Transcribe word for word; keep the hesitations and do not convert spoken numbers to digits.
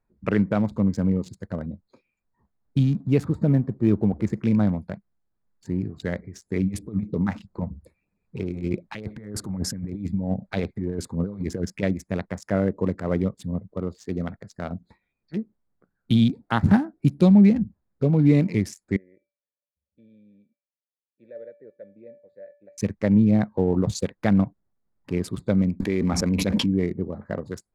rentamos con mis amigos esta cabaña. Y, y es justamente, te digo, como que ese clima de montaña, ¿sí? O sea, este, y es pueblito mágico. Eh, hay actividades como el senderismo, hay actividades como de, oye, ¿sabes qué? Ahí está la cascada de cola de caballo, si no recuerdo si se llama la cascada. ¿Sí? Y, ajá, y todo muy bien, todo muy bien, este, y, y la verdad, tío, también, o sea, la cercanía o lo cercano, que es justamente Mazamitla aquí de, de Guadalajara, o sea,